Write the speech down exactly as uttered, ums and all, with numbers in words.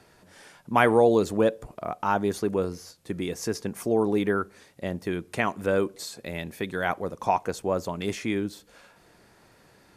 My role as whip uh, obviously was to be assistant floor leader and to count votes and figure out where the caucus was on issues.